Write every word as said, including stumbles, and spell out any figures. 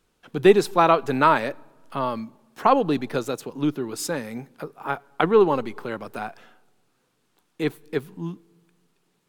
But they just flat out deny it, um, probably because that's what Luther was saying. I, I really want to be clear about that. If if